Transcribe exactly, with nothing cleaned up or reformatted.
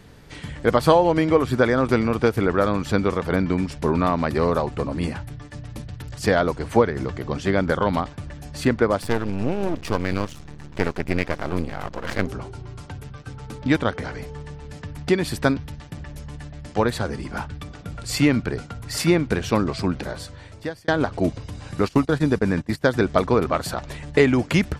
El pasado domingo los italianos del norte celebraron sendos referéndums por una mayor autonomía. Sea lo que fuere, lo que consigan de Roma siempre va a ser mucho menos que lo que tiene Cataluña, por ejemplo. Y otra clave. ¿Quiénes están por esa deriva? Siempre, siempre son los ultras, ya sean la C U P, los ultras independentistas del palco del Barça, el U K I P